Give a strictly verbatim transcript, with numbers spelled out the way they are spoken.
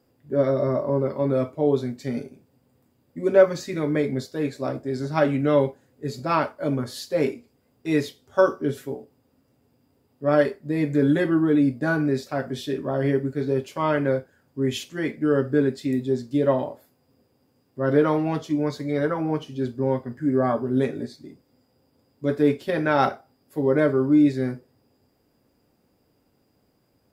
uh, on the on the opposing team. You would never see them make mistakes like this. This is how you know it's not a mistake. It's purposeful, right? They've deliberately done this type of shit right here because they're trying to restrict your ability to just get off, right? They don't want you, once again, they don't want you just blowing computer out relentlessly. But they cannot, for whatever reason,